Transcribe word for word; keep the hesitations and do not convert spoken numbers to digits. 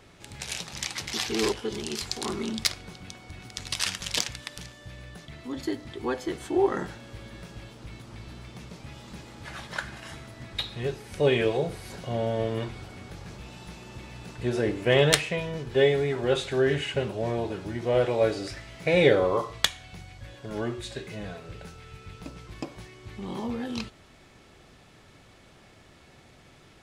If you open these for me. What's it, what's it for? It says, um, is a vanishing daily restoration oil that revitalizes hair from roots to end. All right.